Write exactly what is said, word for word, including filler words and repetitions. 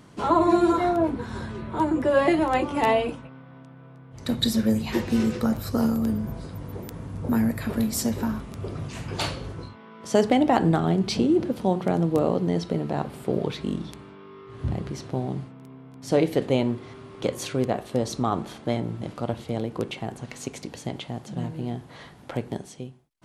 Oh, I'm good, I'm okay. Doctors are really happy with blood flow and my recovery so far. So there's been about ninety performed around the world, and there's been about forty babies born. So if it then gets through that first month, then they've got a fairly good chance, like a sixty percent chance of having a pregnancy.